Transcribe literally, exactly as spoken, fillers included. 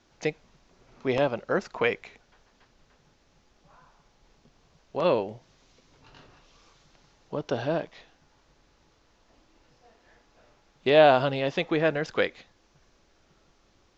think we have an earthquake. Whoa. What the heck? Yeah, honey, I think we had an earthquake.